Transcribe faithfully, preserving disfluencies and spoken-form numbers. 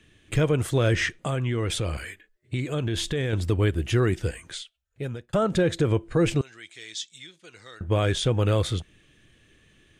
Kevin Flesh on your side. He understands the way the jury thinks. In the context of a personal injury case, you've been hurt by someone else's.